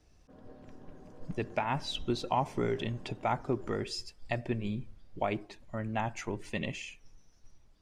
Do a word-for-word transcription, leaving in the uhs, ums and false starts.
The bass was offered in tobacco burst, ebony, white or natural finish.